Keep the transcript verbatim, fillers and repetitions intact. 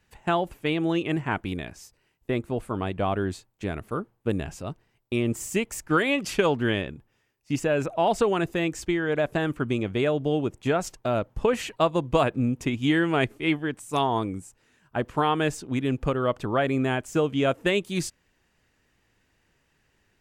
health, family, and happiness. Thankful for my daughters, Jennifer, Vanessa, and six grandchildren. She says, also want to thank Spirit F M for being available with just a push of a button to hear my favorite songs. I promise we didn't put her up to writing that. Sylvia, thank you.